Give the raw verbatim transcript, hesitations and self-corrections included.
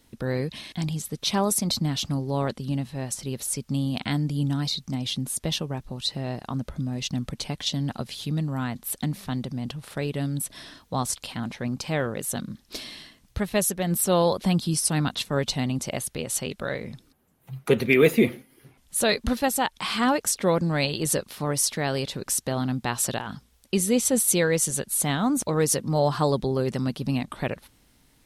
Brew, and he's the Chalice International Law at the University of Sydney and the United Nations Special Rapporteur on the promotion and protection of human rights and fundamental freedoms whilst countering terrorism. Professor Ben Saul, thank you so much for returning to S B S Hebrew. Good to be with you. So, Professor, how extraordinary is it for Australia to expel an ambassador? Is this as serious as it sounds, or is it more hullabaloo than we're giving it credit for?